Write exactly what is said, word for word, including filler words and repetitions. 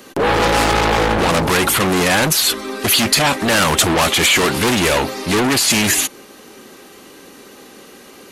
Want a break from the ads? If you tap now to watch a short video, you'll receive